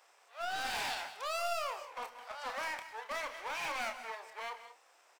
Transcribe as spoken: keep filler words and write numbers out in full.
That's a wrap. We're done. Wow, that feels good.